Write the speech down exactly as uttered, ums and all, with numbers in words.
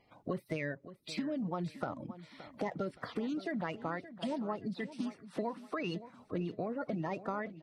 with their two-in-one foam that both cleans your Night Guard and whitens your teeth for free when you order a Night Guard